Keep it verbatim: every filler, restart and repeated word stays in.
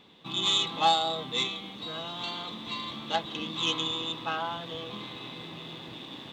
I palmy sám, taky jiný pány.